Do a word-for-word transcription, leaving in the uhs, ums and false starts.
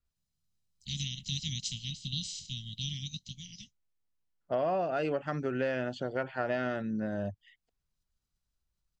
اه ايوه الحمد لله انا شغال حاليا.